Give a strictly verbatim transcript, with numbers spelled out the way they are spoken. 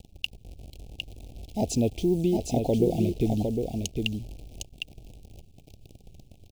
Atenatuo bi akɔdo anɔpa bi.